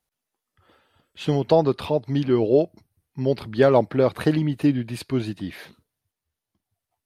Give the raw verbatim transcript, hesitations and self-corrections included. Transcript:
Ce montant de trente mille euros montre bien l'ampleur très limitée du dispositif.